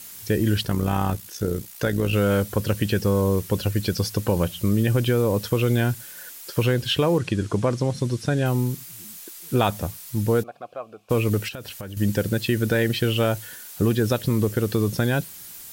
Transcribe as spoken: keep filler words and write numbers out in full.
iluś tam lat, tego, że potraficie to, potraficie to stopować. Mi nie chodzi o, o tworzenie, tworzenie też laurki, tylko bardzo mocno doceniam lata, bo jednak naprawdę to, żeby przetrwać w internecie i wydaje mi się, że ludzie zaczną dopiero to doceniać,